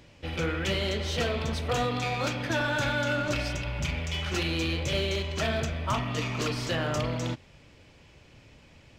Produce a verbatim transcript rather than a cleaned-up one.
Vibrations from the cast create an optical sound.